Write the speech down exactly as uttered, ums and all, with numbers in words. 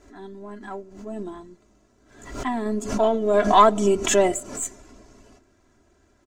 and one a woman, and all were oddly dressed.